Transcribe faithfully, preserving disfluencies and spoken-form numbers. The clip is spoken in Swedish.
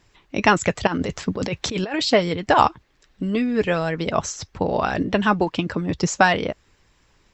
är ganska trendigt för både killar och tjejer idag. Nu rör vi oss på, den här boken kom ut i Sverige